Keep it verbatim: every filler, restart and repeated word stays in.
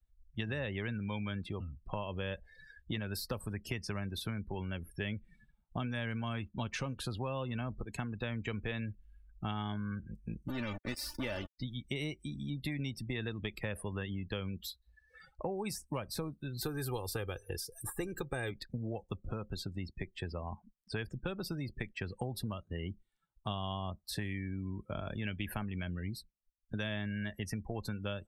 you're there, you're in the moment, you're mm. part of it. You know, the stuff with the kids around the swimming pool and everything. I'm there in my, my trunks as well, you know, put the camera down, jump in. Um, you know, it's, yeah, it, it, you do need to be a little bit careful that you don't always, right, so so this is what I'll say about this. Think about what the purpose of these pictures are. So if the purpose of these pictures ultimately are to, uh, you know, be family memories, then it's important that